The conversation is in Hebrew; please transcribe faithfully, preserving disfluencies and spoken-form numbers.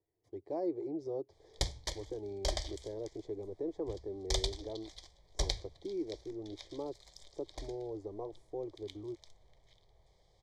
אפריקאי, ועם זאת, כמו שאני מתאר לעצמי שגם אתם שמעתם, גם צרפתי, ואפילו נשמע קצת כמו זמר פולק ובלוז.